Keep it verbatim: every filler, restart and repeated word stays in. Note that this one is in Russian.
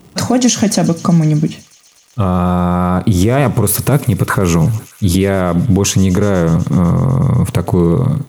Подходишь хотя бы к кому-нибудь? А, я просто так не подхожу. Я больше не играю э, в такую